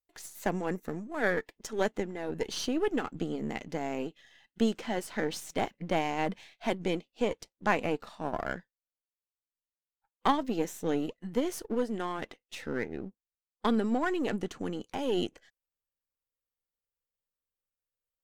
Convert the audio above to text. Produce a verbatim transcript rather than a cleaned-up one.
someone from work to let them know that she would not be in that day because her stepdad had been hit by a car. Obviously, this was not true. On the morning of the twenty-eighth,